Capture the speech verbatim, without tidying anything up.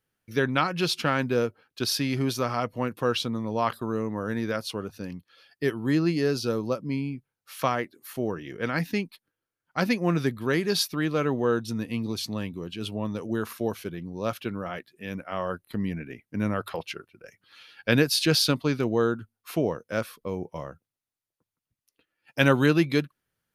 They're not just trying to to see who's the high point person in the locker room or any of that sort of thing. It really is a let me fight for you. And I think I think one of the greatest three-letter words in the English language is one that we're forfeiting left and right in our community and in our culture today. And it's just simply the word for, F O R. And a really good